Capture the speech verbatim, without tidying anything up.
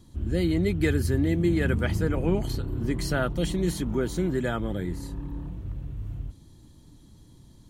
ذاين يقرزن إمي يربح تلغوخت ذيك ساعطاش نسقواسن ذي العمريس.